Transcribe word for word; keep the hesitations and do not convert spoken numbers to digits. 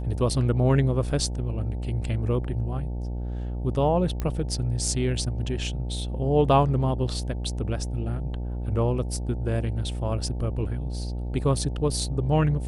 And it was on the morning of a festival, and the king came robed in white, with all his prophets and his seers and magicians, all down the marble steps to bless the land, and all that stood therein as far as the purple hills, because it was the morning of